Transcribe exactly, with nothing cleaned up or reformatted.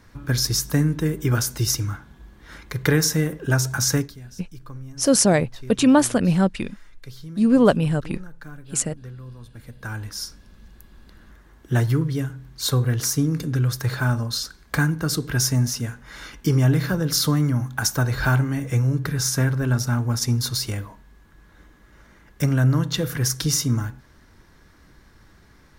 persistente y vastísima, que crece las acequias y comienza. So sorry, but you must let me help you. You will let me help you, he said. La lluvia sobre el zinc de los tejados canta su presencia y me aleja del sueño hasta dejarme en un crecer de las aguas sin sosiego. En la noche fresquísima